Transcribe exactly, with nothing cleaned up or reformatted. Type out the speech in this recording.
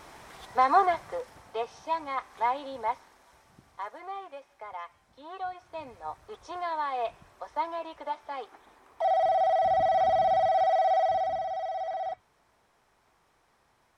まもなく列車が参ります。危ないですから黄色い線の内側へお下がりください。